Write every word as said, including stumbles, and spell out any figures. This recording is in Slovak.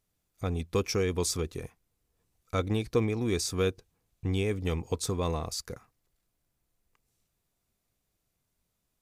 ani to, čo je vo svete. Ak niekto miluje svet, nie je v ňom Otcova láska.